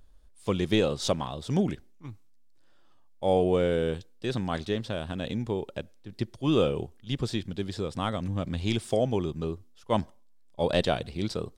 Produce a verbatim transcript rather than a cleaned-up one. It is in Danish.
få leveret så meget som muligt. Mm. Og øh, det som Michael James her, han er inde på, at det, det bryder jo lige præcis med det, vi sidder og snakker om nu her, med hele formålet med Scrum og Agile i det hele taget.